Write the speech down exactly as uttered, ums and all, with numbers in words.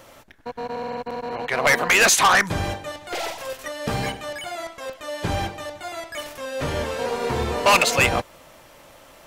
Don't get away from me this time! Honestly,